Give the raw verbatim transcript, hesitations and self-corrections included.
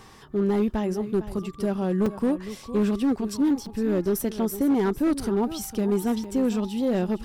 On a eu par exemple nos producteurs locaux et aujourd'hui on continue un petit peu dans cette lancée mais un peu autrement puisque mes invités aujourd'hui représentent